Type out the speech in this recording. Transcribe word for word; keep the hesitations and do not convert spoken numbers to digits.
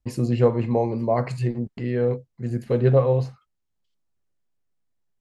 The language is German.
Nicht so sicher, ob ich morgen in Marketing gehe. Wie sieht es bei dir da aus?